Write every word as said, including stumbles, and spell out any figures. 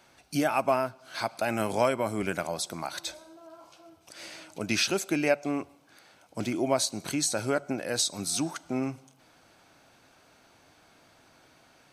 Ihr aber habt eine Räuberhöhle daraus gemacht. Und die Schriftgelehrten und die obersten Priester hörten es und suchten